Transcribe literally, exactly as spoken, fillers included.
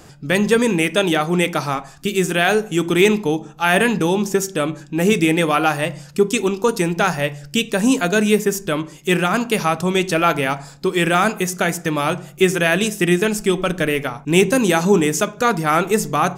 Benjamin Netanyahu ने कहा कि इजरायल यूक्रेन को आयरन डोम सिस्टम नहीं देने वाला है क्योंकि उनको चिंता है कि कहीं अगर ये सिस्टम ईरान के हाथों में चला गया तो ईरान इसका इस्तेमाल इजरायली सिटीजन्स के ऊपर करेगा। नेतन्याहू ने सबका ध्यान इस बात